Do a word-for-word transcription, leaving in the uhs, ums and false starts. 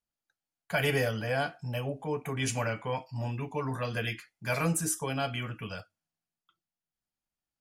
Karibe aldea neguko turismorako munduko lurralderik garrantzizkoena bihurtu da.